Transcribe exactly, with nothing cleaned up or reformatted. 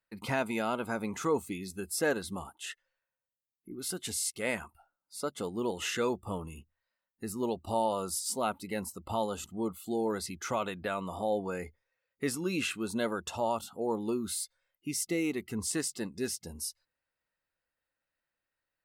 and caveat of having trophies that said as much. He was such a scamp, such a little show pony. His little paws slapped against the polished wood floor as he trotted down the hallway. His leash was never taut or loose. He stayed a consistent distance.